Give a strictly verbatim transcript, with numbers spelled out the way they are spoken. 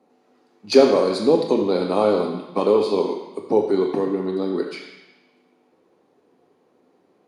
Java is not only an island, but also a popular programming language.